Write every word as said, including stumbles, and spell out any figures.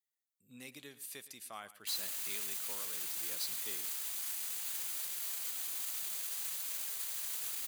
negative fifty-five percent daily correlated to the S and P.